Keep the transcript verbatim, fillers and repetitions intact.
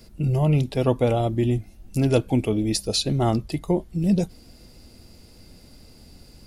Non interoperabili, né dal punto di vista semantico né da